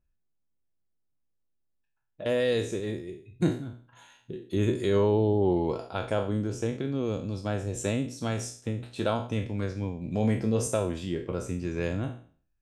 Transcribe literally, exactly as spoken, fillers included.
É, se- e- eu acabo indo sempre no- nos mais recentes, mas tenho que tirar um tempo mesmo, momento nostalgia, por assim dizer, né?